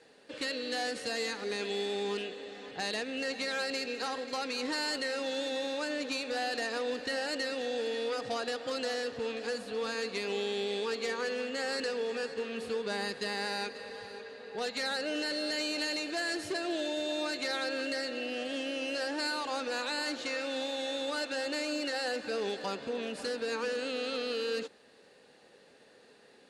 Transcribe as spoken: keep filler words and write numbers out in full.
كلا سيعلمون ألم نجعل الأرض مهادا والجبال أوتادا وخلقناكم أزواجا وجعلنا نومكم سباتا وجعلنا الليل لباسا وجعلنا النهار معاشا وبنينا فوقكم سبعا